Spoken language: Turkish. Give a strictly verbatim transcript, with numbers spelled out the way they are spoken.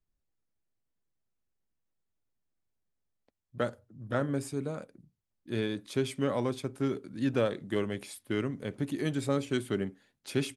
Ben, ben mesela e, Çeşme Alaçatı'yı da görmek istiyorum. E, peki önce sana şey sorayım.